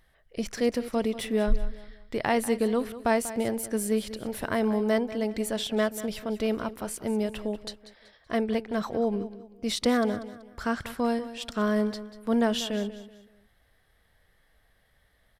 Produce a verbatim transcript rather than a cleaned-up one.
Ich trete vor die Tür. Die eisige Luft beißt mir ins Gesicht und für einen Moment lenkt dieser Schmerz mich von dem ab, was in mir tobt. Ein Blick nach oben, die Sterne, prachtvoll, strahlend, wunderschön.